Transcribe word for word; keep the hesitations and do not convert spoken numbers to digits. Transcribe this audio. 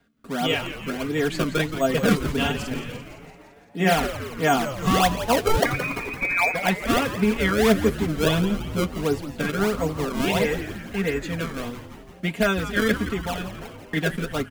gravity, yeah. gravity or something. Like, yeah, yeah. Um, although I thought the Area fifty-one book was better overall. It is, it is, you know, because Area fifty-one, you definitely like